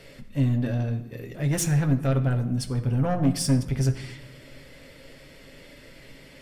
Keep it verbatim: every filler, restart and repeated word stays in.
And uh, I guess I haven't thought about it in this way, but it all makes sense because